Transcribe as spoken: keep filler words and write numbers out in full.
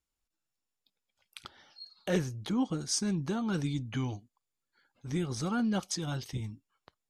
Ad dduɣ sanda ad yeddu, d iɣeẓran neɣ d tiɣaltin.